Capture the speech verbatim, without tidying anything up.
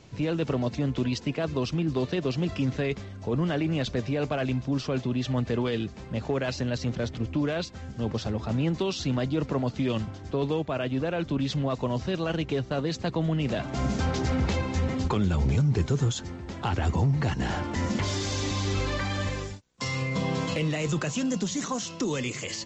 de Promoción Turística dos mil doce dos mil quince, con una línea especial para el impulso al turismo en Teruel, mejoras en las infraestructuras, nuevos alojamientos y mayor promoción, todo para ayudar al turismo a conocer la riqueza de esta comunidad. Con la unión de todos, Aragón gana. En la educación de tus hijos, tú eliges.